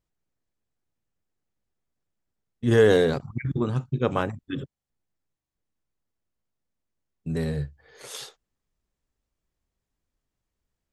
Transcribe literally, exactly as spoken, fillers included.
예, 미국은 학비가 많이 들죠. 네.